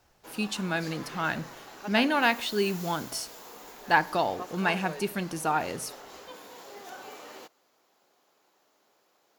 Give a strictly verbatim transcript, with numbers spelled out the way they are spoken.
future moment in time may not actually want that goal or may have different desires.